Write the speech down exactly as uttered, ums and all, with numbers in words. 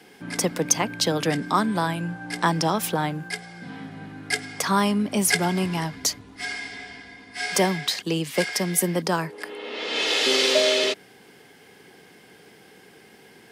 to protect children online and offline. Time is running out. Don't leave victims in the dark.